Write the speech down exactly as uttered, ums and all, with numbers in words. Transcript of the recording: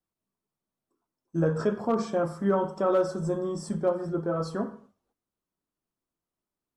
La très proche et influente Carla Sozzani supervise l'opération.